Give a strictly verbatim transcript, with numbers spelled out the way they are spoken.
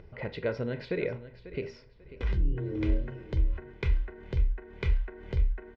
Catch you guys on the next video. Peace.